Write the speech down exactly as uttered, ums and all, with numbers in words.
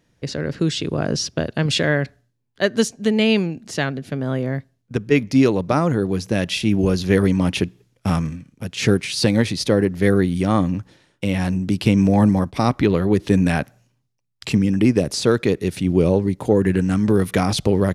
sort of who she was, but I'm sure uh, this, the name sounded familiar. The big deal about her was that she was very much a, um, a church singer. She started very young and became more and more popular within that community, that circuit, if you will, recorded a number of gospel rec-